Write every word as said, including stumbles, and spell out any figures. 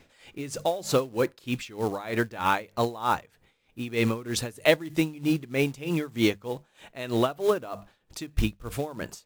is also what keeps your ride or die alive. eBay Motors has everything you need to maintain your vehicle and level it up to peak performance.